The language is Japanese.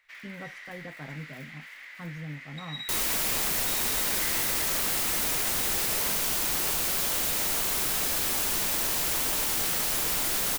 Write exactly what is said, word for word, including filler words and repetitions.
金額帯だからみたいな感じなのかな。